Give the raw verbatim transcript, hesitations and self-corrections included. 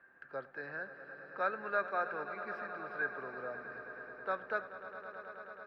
करते हैं। कल मुलाकात होगी किसी दूसरे प्रोग्राम में, तब तक